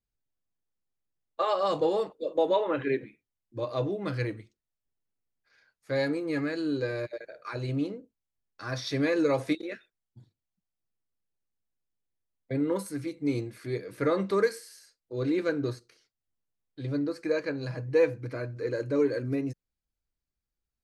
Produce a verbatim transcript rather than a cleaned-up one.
اه اه بابا بابا مغربي، ب- ابوه مغربي. فيمين يامال آه، على اليمين، على الشمال رافينيا. في النص في اتنين، في فران توريس وليفاندوسكي. ليفاندوسكي ده كان الهداف بتاع الدوري الالماني.